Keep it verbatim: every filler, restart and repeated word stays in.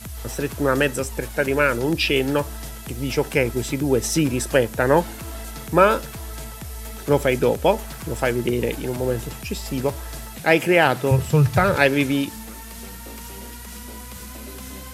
una, stretta, una mezza stretta di mano, un cenno che dice ok, questi due si rispettano, ma lo fai dopo, lo fai vedere in un momento successivo. Hai creato soltanto, avevi